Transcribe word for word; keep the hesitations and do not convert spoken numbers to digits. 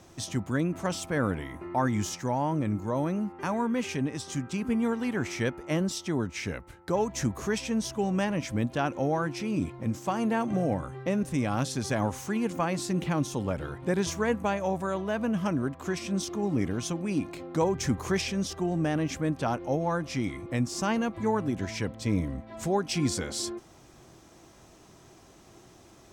is to bring prosperity. Are you strong and growing? Our mission is to deepen your leadership and stewardship. Go to christian school management dot org and find out more. Entheos is our free advice and counsel letter that is read by over eleven hundred Christian school leaders a week. Go to christian school management dot org and sign up your leadership team. For Jesus.